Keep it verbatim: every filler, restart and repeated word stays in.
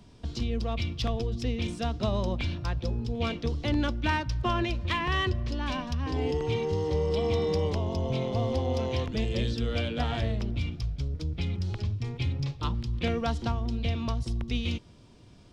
Tear up choices ago. I don't want to end up like Bonnie and Clyde. Oh, me Israelite. After a storm, there must be